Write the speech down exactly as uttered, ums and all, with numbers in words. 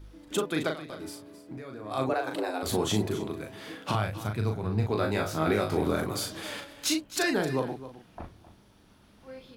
ちょっと痛かったです。ではではあぐらかきながら送信ということで、はい、酒どころ猫ダニアさんありがとうございます。ちっちゃいナイフは僕